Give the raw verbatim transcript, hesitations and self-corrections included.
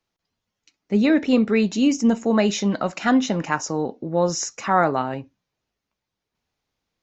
The European breed used in the formation of Canchim cattle was Charolais.